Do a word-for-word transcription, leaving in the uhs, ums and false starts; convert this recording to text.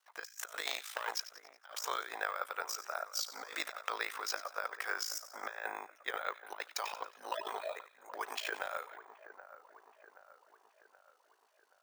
The study finds absolutely no evidence of that. So maybe that belief was out there because men, you know, like to hug long, wouldn't you know?